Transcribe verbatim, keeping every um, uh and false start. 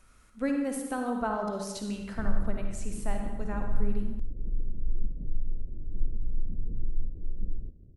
"Bring this fellow Baldos to me, Colonel Quinnox," he said, without greeting.